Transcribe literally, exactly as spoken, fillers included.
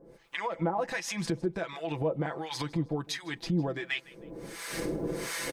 You know what? Malachi seems to fit that mold of what Matt Rule's looking for to a T, where they... they